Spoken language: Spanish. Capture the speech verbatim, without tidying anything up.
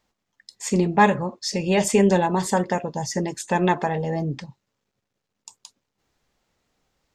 Sin embargo, seguía siendo la más alta rotación externa para el evento.